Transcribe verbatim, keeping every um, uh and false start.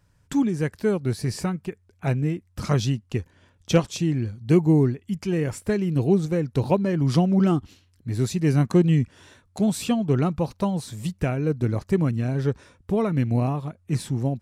tous les acteurs de ces cinq années tragiques. Churchill, De Gaulle, Hitler, Staline, Roosevelt, Rommel ou Jean Moulin, mais aussi des inconnus, conscients de l'importance vitale de leur témoignage pour la mémoire et souvent